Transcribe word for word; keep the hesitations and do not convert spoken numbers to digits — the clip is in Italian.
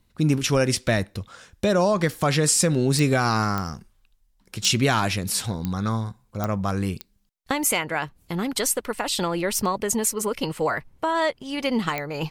quindi ci vuole rispetto, però che facesse musica che ci piace, insomma, no? Quella roba lì. I'm Sandra, and I'm just the professional your small business was looking for. But you didn't hire me